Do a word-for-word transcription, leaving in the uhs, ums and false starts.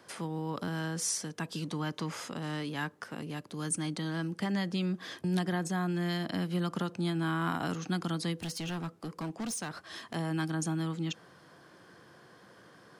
z takich duetów jak, jak duet z Nigelem Kennedym, nagradzany wielokrotnie na różnego rodzaju prestiżowych konkursach, nagradzany również